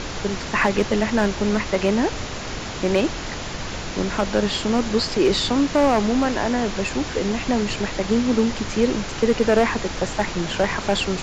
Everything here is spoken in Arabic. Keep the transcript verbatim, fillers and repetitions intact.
الحاجات اللي احنا هنكون محتاجينها هناك ونحضر الشنط. بصي الشنطة عموما انا بشوف ان احنا مش محتاجين هدوم كتير، انت كده كده رايحة تتفسحي مش رايحة فاشن